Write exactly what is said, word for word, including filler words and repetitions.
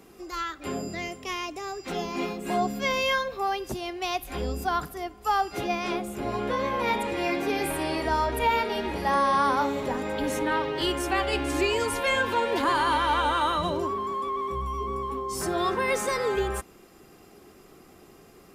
Daaronder cadeautjes. Of een jong hondje met heel zachte pootjes. Moppen met kleurtjes in rood en in blauw. Dat is nou iets waar ik zielsveel van hou. Zomers een lied.